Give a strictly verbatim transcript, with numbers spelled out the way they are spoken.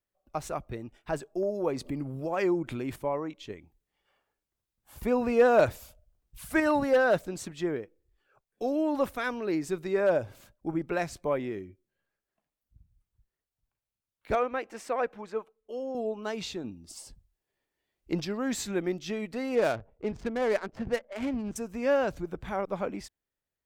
us up in has always been wildly far-reaching. Fill the earth. Fill the earth and subdue it. All the families of the earth will be blessed by you. Go and make disciples of all nations. In Jerusalem, in Judea, in Samaria, and to the ends of the earth with the power of the Holy Spirit.